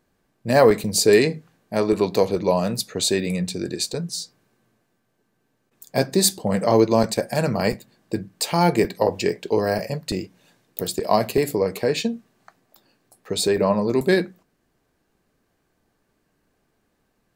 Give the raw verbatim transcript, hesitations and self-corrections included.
Now we can see our little dotted lines proceeding into the distance. At this point, I would like to animate the target object, or our empty. Press the I key for location, proceed on a little bit,